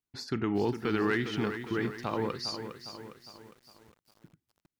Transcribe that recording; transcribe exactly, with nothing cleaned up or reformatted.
to the World Federation of Great Towers.